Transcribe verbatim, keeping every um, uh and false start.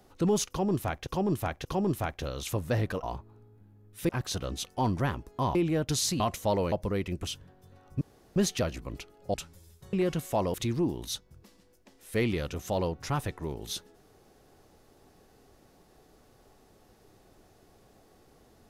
The most common factor, common factor, common factors for vehicle are accidents on ramp are failure to see, not following operating procedures, misjudgment, or failure to follow safety rules, failure to follow traffic rules.